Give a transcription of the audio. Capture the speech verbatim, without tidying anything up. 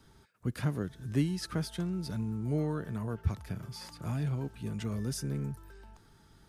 We covered these questions and more in our podcast. I hope you enjoy listening.